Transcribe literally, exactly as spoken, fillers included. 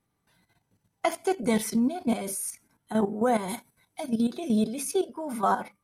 At taddart nnan-as: Awah, ad yili d yelli-s i yubar.